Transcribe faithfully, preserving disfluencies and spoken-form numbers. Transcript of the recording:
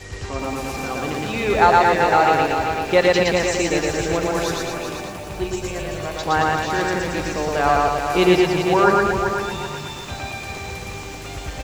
And if you out there in the audience get a chance to see this, there's one more. Please stand in the rush line. I'm sure it's going to be sold out. It is worth